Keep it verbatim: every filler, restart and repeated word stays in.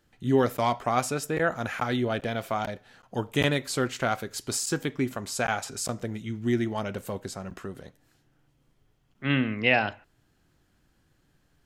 your thought process there on how you identified organic search traffic specifically from SaaS as something that you really wanted to focus on improving. Mm, yeah.